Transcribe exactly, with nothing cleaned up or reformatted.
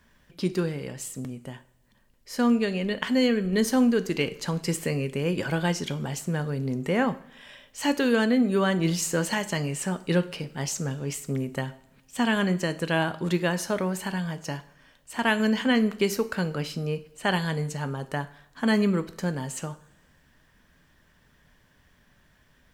기도회였습니다. 성경에는 하나님을 믿는 성도들의 정체성에 대해 여러 가지로 말씀하고 있는데요. 사도 요한은 요한 일서 사 장에서 이렇게 말씀하고 있습니다. 사랑하는 자들아, 우리가 서로 사랑하자. 사랑은 하나님께 속한 것이니 사랑하는 자마다 하나님으로부터 나서